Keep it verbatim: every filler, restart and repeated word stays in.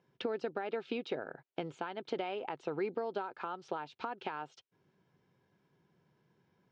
towards a brighter future, and sign up today at Cerebral dot com slash podcast.